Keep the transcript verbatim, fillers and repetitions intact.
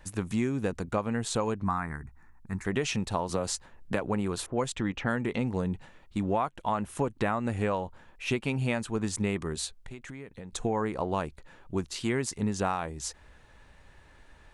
is the view that the governor so admired, and tradition tells us that when he was forced to return to England, he walked on foot down the hill, shaking hands with his neighbors, patriot and Tory alike, with tears in his eyes.